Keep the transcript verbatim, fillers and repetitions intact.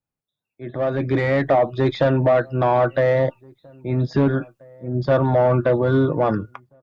It was a great objection but not a insur- insurmountable one.